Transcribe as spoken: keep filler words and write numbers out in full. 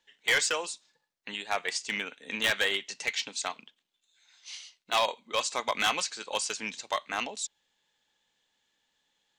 hair cells, and you have a stimul and you have a detection of sound. Now we also talk about mammals because it also says we need to talk about mammals.